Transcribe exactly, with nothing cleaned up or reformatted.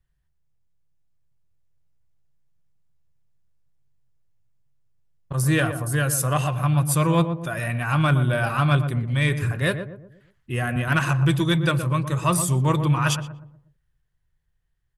فظيع فظيع الصراحة. محمد ثروت يعني عمل عمل كمية حاجات. يعني أنا حبيته جدا في بنك الحظ، وبرضه معاش.